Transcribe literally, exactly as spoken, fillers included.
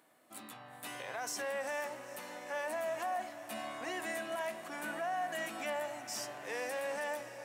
And I say, hey, hey, hey, living like we're renegades. Hey, hey, hey.